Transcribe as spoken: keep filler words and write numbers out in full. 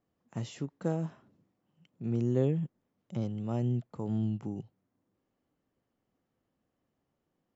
Ashoka, Bellur and Mankombu.